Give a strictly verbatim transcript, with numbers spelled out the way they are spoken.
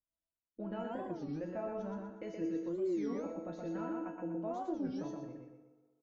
Una altra possible causa és l'exposició ocupacional a compostos de sofre.